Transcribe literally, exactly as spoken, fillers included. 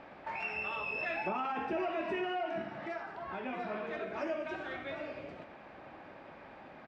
वाह चलो बच्चे लोग, आजा आजा बच्चे।